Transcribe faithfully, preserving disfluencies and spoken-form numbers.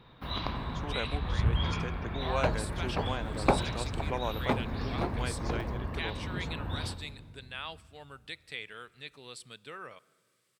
suure muutuse võttis ta ette kuu aega, et suuga moe nädala, sest astub lavale paljud tundub moe disaini eriti loosus.